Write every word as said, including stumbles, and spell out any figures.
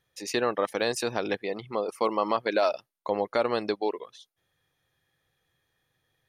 Se hicieron referencias al lesbianismo de forma más velada, como Carmen de Burgos.